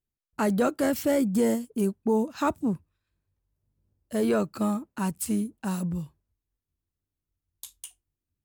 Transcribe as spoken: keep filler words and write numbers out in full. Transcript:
Àjọkẹ́ fẹ́ jẹ èpo ápù ẹyọ kan àti ààbọ̀.